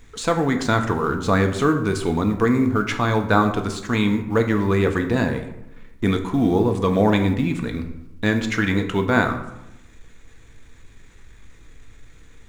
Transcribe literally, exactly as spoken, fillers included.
Several weeks afterwards, I observed this woman bringing her child down to the stream regularly every day, in the cool of the morning and evening, and treating it to a bath.